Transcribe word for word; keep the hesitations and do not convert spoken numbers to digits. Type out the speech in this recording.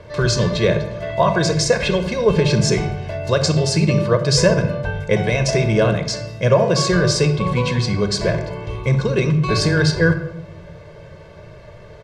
Personal Jet offers exceptional fuel efficiency, flexible seating for up to seven, advanced avionics, and all the Cirrus safety features you expect, including the Cirrus Air